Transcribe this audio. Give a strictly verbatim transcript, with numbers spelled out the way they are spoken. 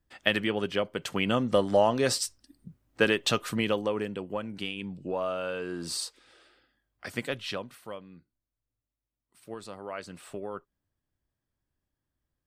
and to be able to jump between them. The longest that it took for me to load into one game was, I think I jumped from Forza Horizon four